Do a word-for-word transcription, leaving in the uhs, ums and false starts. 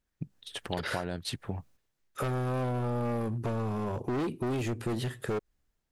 Tu pourrais parler un petit peu. Euh, bah oui, oui, je peux dire que